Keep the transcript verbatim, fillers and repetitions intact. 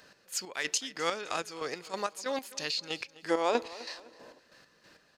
zu I T-Girl, also Informationstechnik-Girl.